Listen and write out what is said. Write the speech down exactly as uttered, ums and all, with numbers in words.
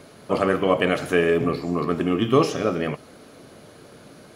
Hemos abierto apenas hace unos, unos veinte minutitos, ¿eh? La teníamos.